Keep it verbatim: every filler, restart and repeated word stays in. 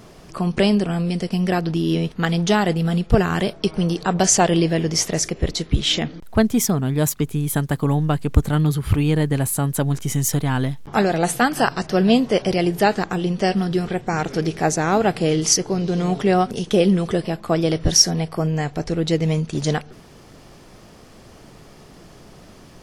Comprendere un ambiente che è in grado di maneggiare, di manipolare e quindi abbassare il livello di stress che percepisce. Quanti sono gli ospiti di Santa Colomba che potranno usufruire della stanza multisensoriale? Allora, la stanza attualmente è realizzata all'interno di un reparto di Casa Aura, che è il secondo nucleo e che è il nucleo che accoglie le persone con patologia dementigena.